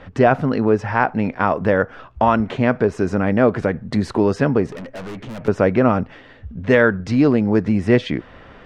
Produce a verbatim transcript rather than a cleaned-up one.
definitely was happening out there on campuses. And I know because I do school assemblies, and every campus I get on, they're dealing with these issues.